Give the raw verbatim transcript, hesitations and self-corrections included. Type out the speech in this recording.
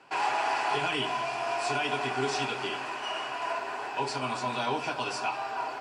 やはり辛い時苦しい時奥様の存在は大きかったですか？